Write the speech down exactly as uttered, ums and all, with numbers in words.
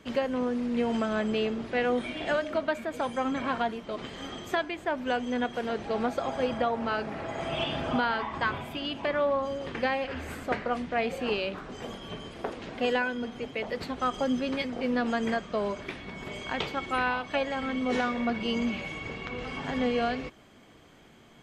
Ganun yung mga name. Pero, ewan ko, basta sobrang nakakalito. Sabi sa vlog na napanood ko, mas okay daw mag mag-taxi. Pero, guys, sobrang pricey eh. Kailangan magtipid. At saka, convenient din naman na to. At saka, kailangan mo lang maging, ano yon